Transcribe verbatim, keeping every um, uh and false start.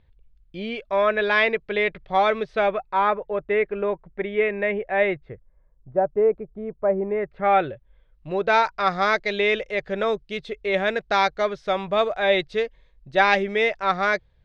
ई online प्लेटफॉर्मसभ आब ओतेक लोकप्रिय नहि अछि जतेक कि पहिने छल, मुदा अहाँक लेल एखनहुँ किछु एहन ताकब सम्भव अछि जाहिमे अहाँ